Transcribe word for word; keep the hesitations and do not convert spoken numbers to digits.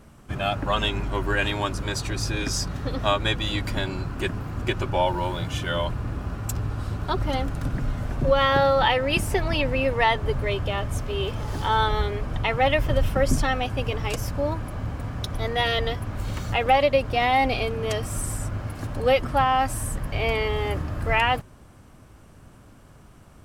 Not running over anyone's mistresses. Uh, maybe you can get get the ball rolling, Cheryl. Okay. Well, I recently reread The Great Gatsby. Um, I read it for the first time, I think, in high school. And then I read it again in this lit class in grad